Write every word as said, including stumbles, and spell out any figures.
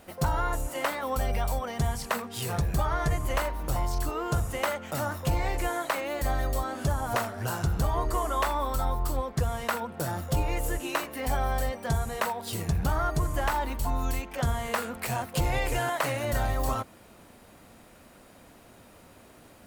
어때 올해가 올해나 싶고 wanted it let's good it 어깨가 it I wonder 놓고로 놓고 가요 나 기스기대 하네 다음에 뭐 마부다리 뿌리까요 어깨가 it I wonder